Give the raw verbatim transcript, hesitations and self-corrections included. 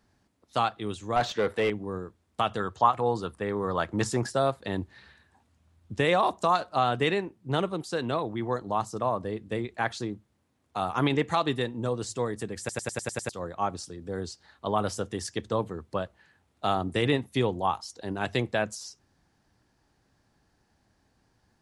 thought it was rushed or if they were thought there were plot holes, if they were like missing stuff. And they all thought uh, they didn't. None of them said no, we weren't lost at all. They they actually. Uh, I mean, they probably didn't know the story to the extent of the story. Obviously, there's a lot of stuff they skipped over, but um, they didn't feel lost, and I think that's